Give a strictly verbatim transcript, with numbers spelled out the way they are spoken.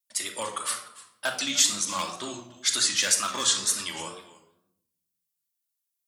матери орков, отлично знал ту, что сейчас набросилась на него.